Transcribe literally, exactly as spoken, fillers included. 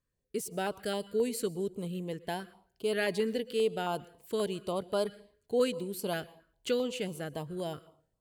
اس بات کا کوئی ثبوت نہیں ملتا کہ راجندر کے بعد فوری طور پر کوئی دوسرا چول شہزادہ ہوا۔